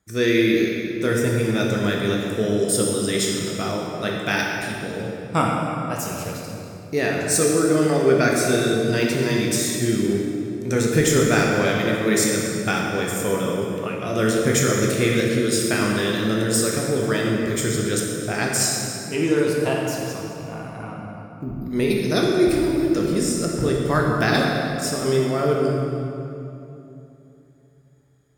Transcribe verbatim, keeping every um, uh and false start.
they they're thinking that there might be like a whole civilization about like bat people. Huh. That's interesting. Yeah. So we're going all the way back to nineteen ninety-two. There's a picture of Bat Boy. I mean, everybody's seen a Bat Boy photo. Uh, there's a picture of the cave that he was found in, and then there's a couple of random pictures of just bats. Maybe there was pets or something. I don't know. Maybe that would be kind of weird though. He's like part bat, so I mean, why would?